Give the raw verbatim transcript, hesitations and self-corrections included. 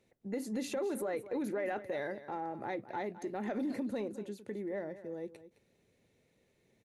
This the show was like it was right up there. Um, I I did not have any complaints, which is pretty rare, I feel like.